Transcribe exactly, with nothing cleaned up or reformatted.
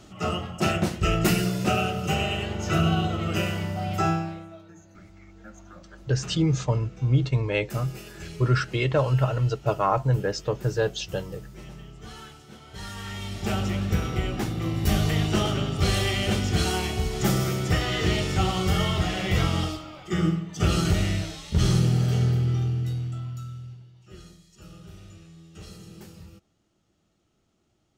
Das Team von Meeting Maker wurde später unter einem separaten Investor verselbstständigt.